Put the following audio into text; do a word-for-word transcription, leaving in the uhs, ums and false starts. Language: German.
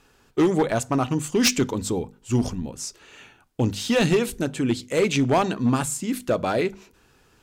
irgendwo erstmal nach einem Frühstück und so suchen muss. Und hier hilft natürlich A G eins massiv dabei,